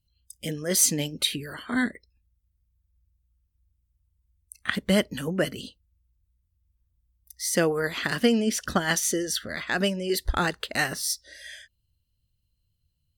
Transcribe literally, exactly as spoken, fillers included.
in listening to your heart? I bet nobody. So we're having these classes, we're having these podcasts